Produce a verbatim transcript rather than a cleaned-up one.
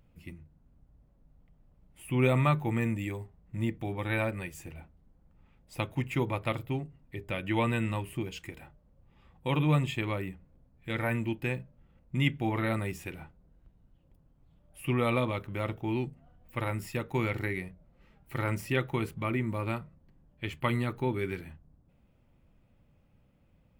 Zure amak omen dio, ni pobrea naizela. Zakutxo bat hartu eta joanen nauzu eskera. Orduan Xebai, errain dute, ni pobrea naizela. Zure alabak beharko du Frantziako errege, Frantziako ez balin bada, Espainiako bedere.